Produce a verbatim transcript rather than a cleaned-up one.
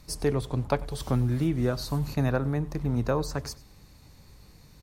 Este, los contactos con Libia son generalmente limitados a